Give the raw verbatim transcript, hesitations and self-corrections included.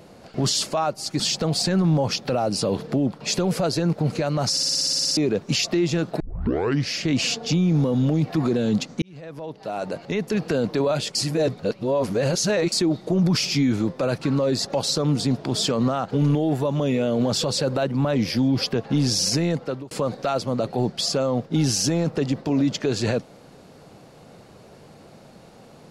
Os fatos que estão sendo mostrados ao público estão fazendo com que a nação esteja com baixa estima muito grande e revoltada. Entretanto, eu acho que se essa é seu combustível para que nós possamos impulsionar um novo amanhã, uma sociedade mais justa, isenta do fantasma da corrupção, isenta de políticas de retorno.